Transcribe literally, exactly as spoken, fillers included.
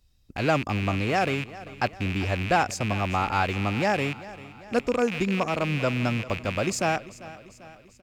alam ang mangyayari at hindi handa sa mga maaaring mangyari, natural ding makaramdam ng pagkabalisa